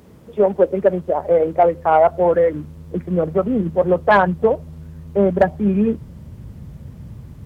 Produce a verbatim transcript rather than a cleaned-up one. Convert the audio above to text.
fuese encabeza, eh, encabezada por el, el señor Jobim. Por lo tanto, eh, Brasil